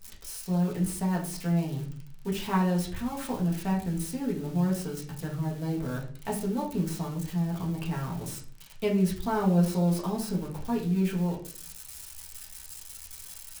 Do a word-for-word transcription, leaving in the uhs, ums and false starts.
slow and sad strain, which had as powerful an effect in soothing the horses at their hard labor as the milking songs had on the cows. And these plow whistles also were quite usual